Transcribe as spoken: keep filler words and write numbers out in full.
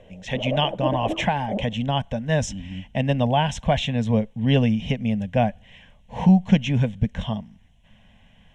things? Had you not gone off track? Had you not done this? Mm-hmm. And then the last question is what really hit me in the gut. Who could you have become?